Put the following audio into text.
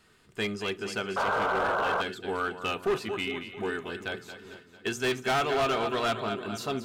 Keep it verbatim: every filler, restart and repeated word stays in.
things like the seven C P Warrior of Latex or the four C P Warrior of Latex is they've got a lot of overlap on, in some